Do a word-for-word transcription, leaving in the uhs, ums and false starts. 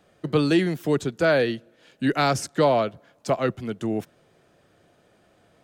you're believing for today, you ask God to open the door.